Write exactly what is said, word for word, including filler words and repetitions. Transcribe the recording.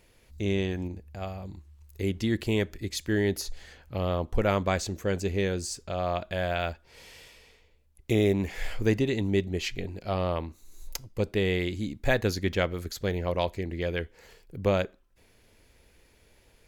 in um, a deer camp experience uh, put on by some friends of his. Uh, uh, in well, they did it in mid-Michigan, um, but they he Pat does a good job of explaining how it all came together. But